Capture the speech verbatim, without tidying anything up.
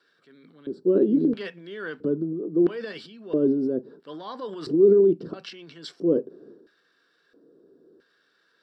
when it's, well, you can get near it, but the way that he was is that the lava was literally touching his foot.